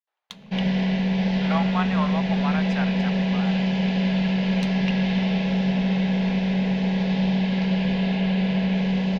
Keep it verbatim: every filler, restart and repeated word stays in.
Long mane orwako marachar chamo mare.